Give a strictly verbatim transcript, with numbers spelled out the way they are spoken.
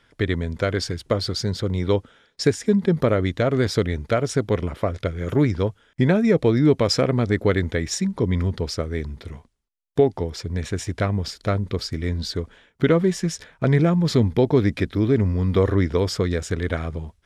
Experimentar ese espacio sin sonido se sienten para evitar desorientarse por la falta de ruido, y nadie ha podido pasar más de cuarenta y cinco minutos adentro. Pocos necesitamos tanto silencio, pero a veces anhelamos un poco de quietud en un mundo ruidoso y acelerado.